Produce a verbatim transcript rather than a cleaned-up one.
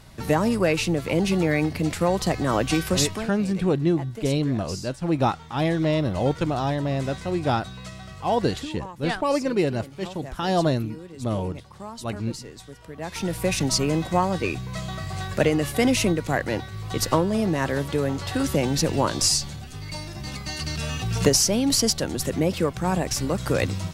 Evaluation of engineering control technology for and it turns into a new game address. mode. That's how we got Iron Man and Ultimate Iron Man. That's how we got all this Two shit. There's yeah. probably going to be an official Tileman mode. Like with production efficiency and quality. But in the finishing department, it's only a matter of doing two things at once. The same systems that make your products look good